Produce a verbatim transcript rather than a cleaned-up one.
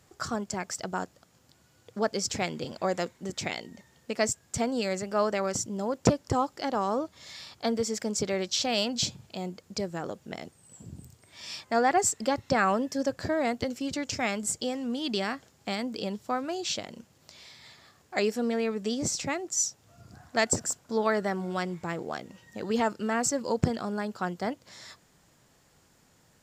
context about what is trending or the, the trend. Because ten years ago, there was no TikTok at all, and this is considered a change and development. Now let us get down to the current and future trends in media and information. Are you familiar with these trends? Let's explore them one by one. We have massive open online content,